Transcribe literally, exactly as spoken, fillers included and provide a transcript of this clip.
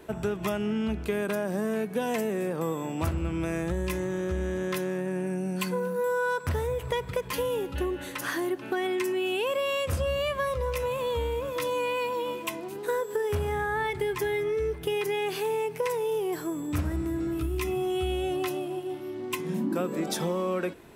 याद बन के रह गए हो मन में, हाँ, कल तक थे तुम हर पल मेरे जीवन में, अब याद बन के रह गए हो मन में। कभी छोड़